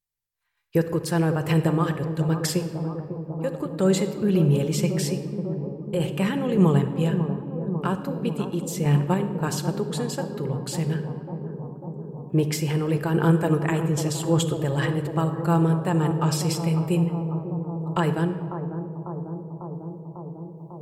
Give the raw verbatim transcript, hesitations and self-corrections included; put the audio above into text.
Jotkut sanoivat häntä mahdottomaksi, jotkut toiset ylimieliseksi. Ehkä hän oli molempia. Atu piti itseään vain kasvatuksensa tuloksena. Miksi hän olikaan antanut äitinsä suostutella hänet palkkaamaan tämän assistentin? Aivan